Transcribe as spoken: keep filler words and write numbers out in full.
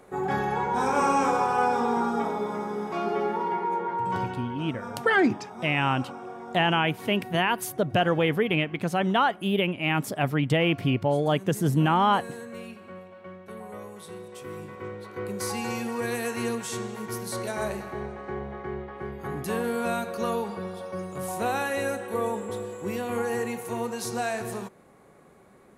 Picky eater. Right. And and I think that's the better way of reading it, because I'm not eating ants every day, people. Like, this is not... I can see where the ocean meets the sky. Under our clothes, a fire grows. We are ready for this life of